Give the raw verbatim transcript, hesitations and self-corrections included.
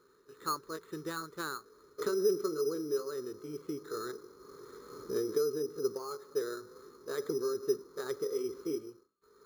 complex in downtown. Comes in from the windmill in a D C current, and goes into the box there. That converts it back to A C.